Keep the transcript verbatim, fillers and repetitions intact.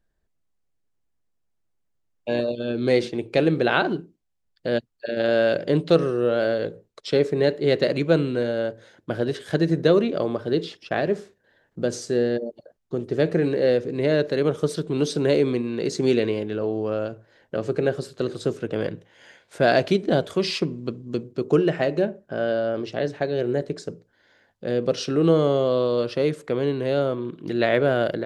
آه ماشي، نتكلم بالعقل. آه آه انتر، آه كنت شايف ان هي هي تقريبا آه ما خدتش، خدت الدوري او ما خدتش، مش عارف. بس آه كنت فاكر ان آه ان هي تقريبا خسرت من نص النهائي من اي سي ميلان، يعني لو آه لو فاكر انها خسرت ثلاثة صفر كمان. فاكيد هتخش ب ب بكل حاجه، آه مش عايز حاجه غير انها تكسب. آه برشلونه شايف كمان ان هي اللاعيبه